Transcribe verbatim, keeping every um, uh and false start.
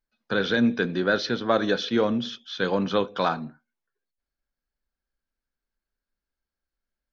Presenten diverses variacions segons el clan.